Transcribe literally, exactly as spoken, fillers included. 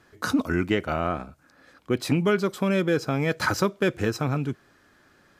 큰 얼개가 그 징벌적 손해배상의 다섯 배 배상 한도